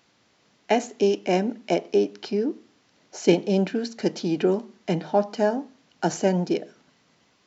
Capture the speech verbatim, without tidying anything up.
S A M At eight Q Saint Andrew's Cathedral and Hotel Ascendere